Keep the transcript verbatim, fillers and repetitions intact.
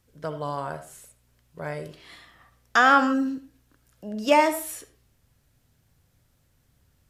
the loss, right? Um, yes.